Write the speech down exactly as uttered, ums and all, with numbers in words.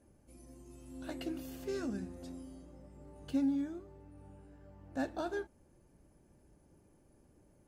I can feel it. Can you? That other